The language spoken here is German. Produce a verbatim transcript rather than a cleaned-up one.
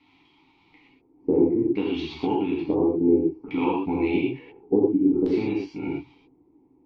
Sein künstlerisches Vorbild war zunächst Claude Monet und die Impressionisten.